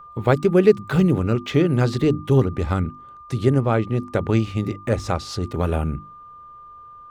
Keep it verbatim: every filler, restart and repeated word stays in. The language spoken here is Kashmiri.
وتہِ ؤلِتھ گٔنۍ وُنل چھِ نظرِ دولہٕ بیہان تہٕ ینہٕ واجِنہِ تبٲہی ہٕندِ احساسہٕ سۭتۍ ولان ۔